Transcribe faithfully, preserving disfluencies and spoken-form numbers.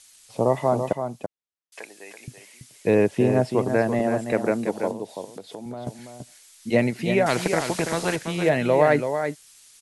صراحة انت انت اللي زي دي آه، في آه، ناس في واخداها ناس ان هي واخداها ان ماسكه هي براند ماسكه براند وخلاص، وخلاص، بس بس هم هم يعني في يعني على في فكره على في وجهه فكرة نظري في في يعني يعني لو يعني عايز لو عايز